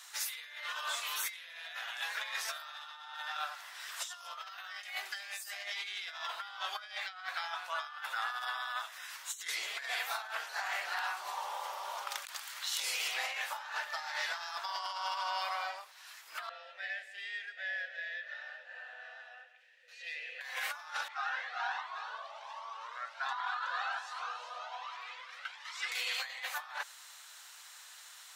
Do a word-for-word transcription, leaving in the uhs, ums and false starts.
Cielo, cielo, solamente sería una buena campana. Si me falta el amor, si me falta el amor, no me sirve de nada. Si me falta el amor, nada soy. Si me falta